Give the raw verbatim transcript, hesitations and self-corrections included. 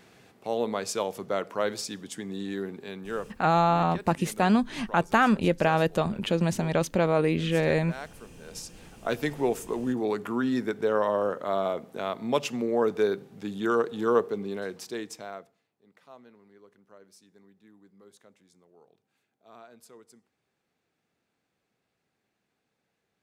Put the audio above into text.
Paul and myself about privacy between the E U and, and Europe. A Pakistanu. A tam je práve to, čo sme sa mi rozprávali, že I think we'll, we will agree that there are uh, uh, much more that the Euro, Europe and the United States have in common when we look in privacy than we do with most countries in the world. Uh, and so it's important.